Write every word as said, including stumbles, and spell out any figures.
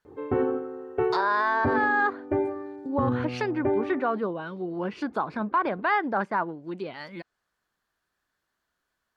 啊，我甚至不是朝九晚五，我是早上八点半到下午五点。